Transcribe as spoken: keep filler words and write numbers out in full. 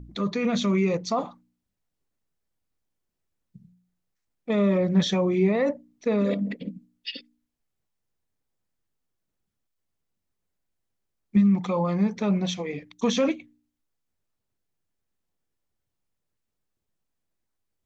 انت قلت لي نشويات صح؟ آه نشويات. آه من مكونات النشويات كشري.